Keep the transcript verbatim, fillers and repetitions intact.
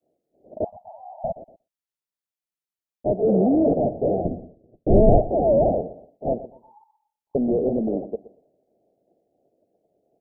But in you have done, all from your enemies.